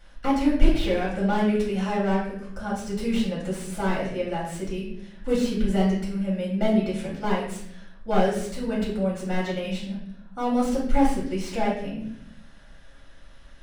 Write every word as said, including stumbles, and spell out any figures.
and her picture of the minutely hierarchical constitution of the society of that city, which he presented to him in many different lights, was, to Winterbourne's imagination, almost oppressively striking.